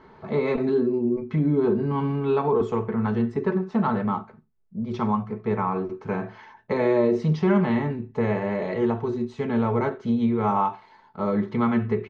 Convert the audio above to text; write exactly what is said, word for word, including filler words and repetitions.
E, l- più- non lavoro solo per un'agenzia internazionale, ma diciamo anche per altre. Eh, sinceramente, eh, la posizione lavorativa, eh, ultimamente